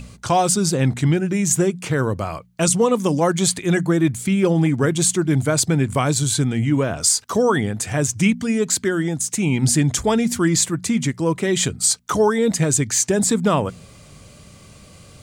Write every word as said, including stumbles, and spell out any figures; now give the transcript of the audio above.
causes, and communities they care about. As one of the largest integrated fee-only registered investment advisors in the U S, Corient has deeply experienced teams in twenty-three strategic locations. Corient has extensive knowledge